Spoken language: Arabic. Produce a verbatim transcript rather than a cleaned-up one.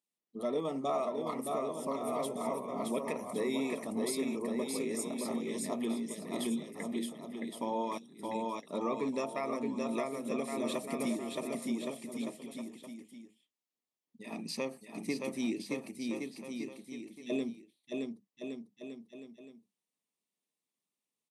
غالبا بقى غالبا بقى لو خرج مع مبكر هتلاقيه كان وصل لرتبة كويسة قبل قبل قبل فهو فهو الراجل ده فعلا فعلا فعلا شاف كتير شاف كتير شاف كتير كتير يعني شاف كتير كتير شاف كتير كتير كتير اتكلم اتكلم اتكلم اتكلم اتكلم